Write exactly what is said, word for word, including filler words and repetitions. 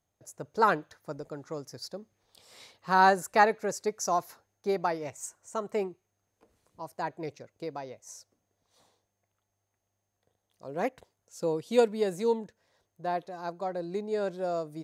that is the plant for the control system, has characteristics of k by s, something of that nature k by s. All right. So, here we assumed that I have got a linear uh, V